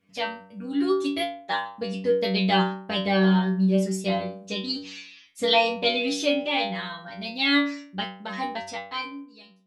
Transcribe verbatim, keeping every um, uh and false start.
Macam dulu kita tak begitu terdedah pada media sosial. Jadi selain televisyen kan, uh, maknanya bahan bacaan yang